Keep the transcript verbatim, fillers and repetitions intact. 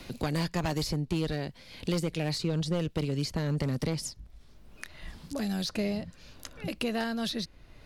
quan acaba de sentir les declaracions del periodista Antena tres? Bueno, és que queda, no sé